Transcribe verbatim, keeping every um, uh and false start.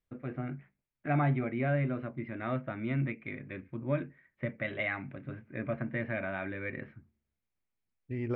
pues son la mayoría de los aficionados también de que del fútbol se pelean, pues entonces es bastante desagradable ver eso. Y